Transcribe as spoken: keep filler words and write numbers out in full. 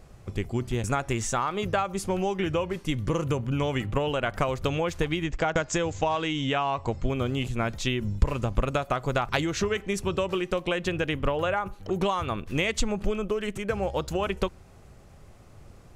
te kutije. Znate i sami da bismo mogli dobiti brdo novih brawlera, kao što možete vidjeti K K C-u fali jako puno njih, znači brda brda, tako da, a još uvijek nismo dobili tog legendary brawlera. Uglavnom, nećemo puno duljiti, idemo otvoriti tog